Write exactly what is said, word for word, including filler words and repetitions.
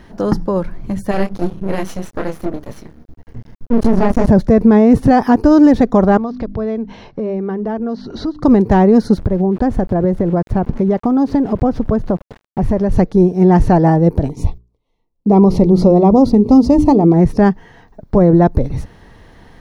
a todos por estar aquí. Gracias por esta invitación. Muchas gracias a usted, maestra. A todos les recordamos que pueden eh, mandarnos sus comentarios, sus preguntas a través del WhatsApp que ya conocen o, por supuesto, hacerlas aquí en la sala de prensa. Damos el uso de la voz entonces a la maestra Puebla Pérez.